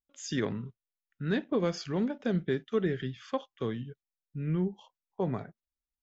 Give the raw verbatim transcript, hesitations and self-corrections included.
tion ne povas longatempe toleri fortoj, nur homaj.